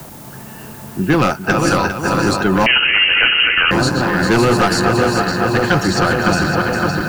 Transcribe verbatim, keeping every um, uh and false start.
Villa itself was derived Villa Russell, the countryside.